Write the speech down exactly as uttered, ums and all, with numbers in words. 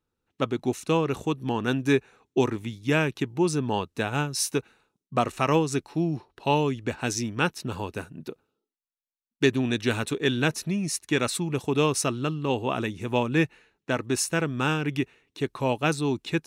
و به گفتار خود مانند ارویه که بز ماده است بر فراز کوه پای به هزیمت نهادند. بدون جهت و علت نیست که رسول خدا صلی الله علیه و آله در بستر مرگ که کاغذ و کتف